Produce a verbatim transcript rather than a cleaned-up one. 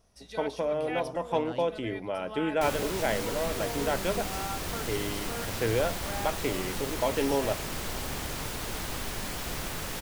không có, nó nó không có chịu mà chui ra đúng ngày mà nó lại chui ra trước á, thì thực sự bác sĩ cũng có chuyên môn mà